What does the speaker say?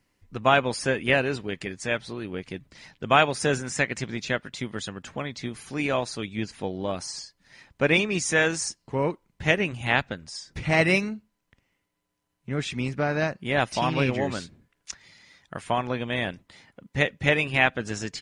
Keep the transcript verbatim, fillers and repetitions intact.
The Bible says, yeah, it is wicked. It's absolutely wicked. The Bible says in Second Timothy chapter two, verse number twenty-two, flee also youthful lusts. But Amy says, quote, petting happens. Petting? You know what she means by that? Yeah, fondling Teenagers. a woman or fondling a man. Pet, petting happens as a